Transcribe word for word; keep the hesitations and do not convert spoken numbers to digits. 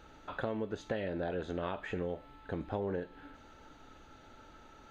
come with a stand. That is an optional component